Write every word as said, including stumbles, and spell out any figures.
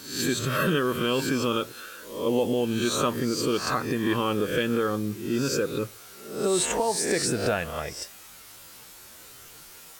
system and everything else is on it. A lot more than just something that's sort of tucked in behind the fender on the Interceptor. Those twelve sticks of dynamite.